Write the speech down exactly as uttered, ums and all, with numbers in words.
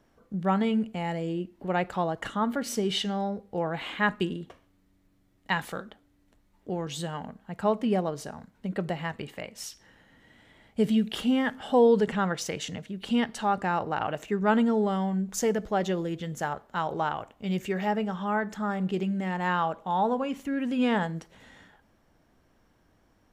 running at a what I call a conversational or happy effort or zone. I call it the yellow zone. Think of the happy face. If you can't hold a conversation, if you can't talk out loud, if you're running alone, say the Pledge of Allegiance out, out loud. And if you're having a hard time getting that out all the way through to the end,